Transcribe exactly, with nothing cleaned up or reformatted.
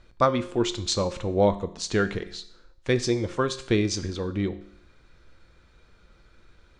Bobby forced himself to walk up the staircase, facing the first phase of his ordeal.